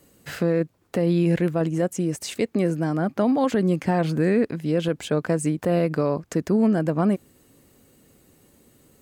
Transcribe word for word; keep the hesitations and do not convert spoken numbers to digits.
W tej rywalizacji jest świetnie znana, to może nie każdy wie, że przy okazji tego tytułu nadawany